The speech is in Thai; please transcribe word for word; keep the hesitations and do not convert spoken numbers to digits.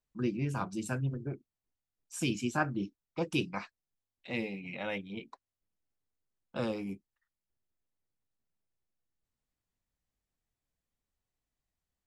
ลีกที่สามซีซั่นนี่มันก็สี่ซีซั่นดิก็เก่งนะเอออะไรอย่างนี้เออ